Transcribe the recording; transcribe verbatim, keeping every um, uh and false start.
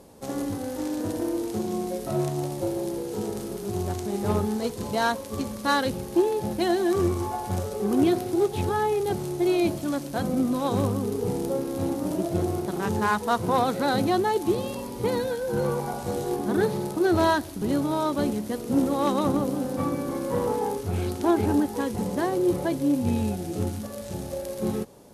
Запыленной связки старых писем мне случайно встретилось одно, где строка, похожая на бисер, расплылась в лиловое пятно. Что же мы тогда не поделили?